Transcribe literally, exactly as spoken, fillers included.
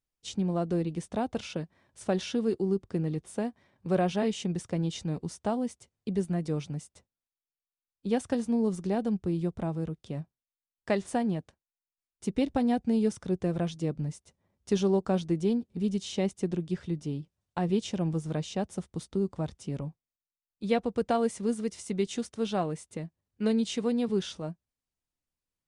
Немолодой регистраторши с фальшивой улыбкой на лице, выражающим бесконечную усталость и безнадежность. Я скользнула взглядом по ее правой руке. Кольца нет. Теперь понятна ее скрытая враждебность. Тяжело каждый день видеть счастье других людей, а вечером возвращаться в пустую квартиру. Я попыталась вызвать в себе чувство жалости, но ничего не вышло.